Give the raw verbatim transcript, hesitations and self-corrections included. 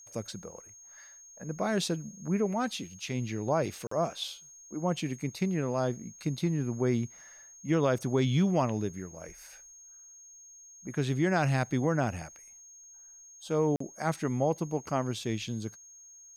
flexibility. And the buyer said, we don't want you to change your life for us. We want you to continue to life, continue the way your life, the way you want to live your life. Because if you're not happy, we're not happy. So after multiple conversations,